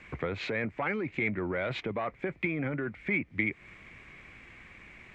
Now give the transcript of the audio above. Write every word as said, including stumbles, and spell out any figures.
and finally came to rest about fifteen hundred feet be